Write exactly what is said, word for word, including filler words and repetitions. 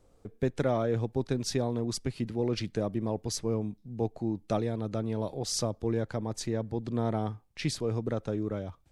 Petra a jeho potenciálne úspechy dôležité, aby mal po svojom boku Taliana Daniela Ossa, Poliaka Macieja Bodnara či svojho brata Juraja?